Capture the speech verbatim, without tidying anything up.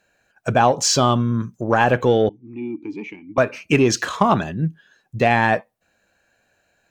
about some radical new position. But it is common that